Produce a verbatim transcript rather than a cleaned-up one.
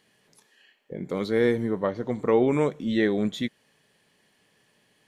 Entonces mi papá se compró uno y llegó un chico